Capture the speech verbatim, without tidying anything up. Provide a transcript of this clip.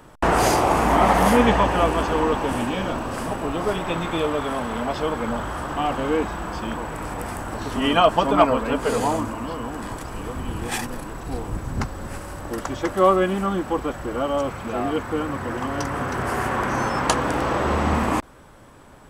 Ah, me dijo que era más seguro que viniera. No, pues yo que entendí que yo creo que no, yo más seguro que no. Ah, al revés. Sí. Y no, foto no puesto, pero vamos. No, no, no. Pues si sé que va a venir no me importa esperar, a seguir esperando porque no hay nada.